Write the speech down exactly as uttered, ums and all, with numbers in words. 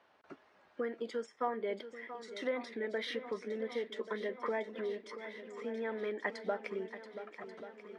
When it was founded, student membership was limited to undergraduate senior men at Berkeley.